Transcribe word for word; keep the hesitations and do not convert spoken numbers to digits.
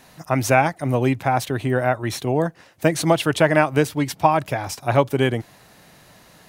I'm Zach. I'm the lead pastor here at Restore. Thanks so much for checking out this week's podcast. I hope that it